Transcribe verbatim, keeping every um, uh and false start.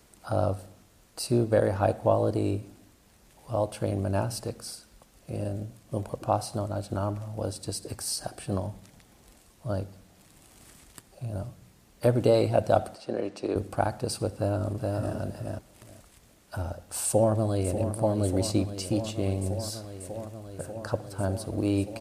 of two very high-quality, well-trained monastics in Lumpur Pasano and Ajahn Amaro was just exceptional. Like, you know, every day had the opportunity to practice with them and, and uh, formally and informally receive teachings formally, formally, formally, a couple times a week.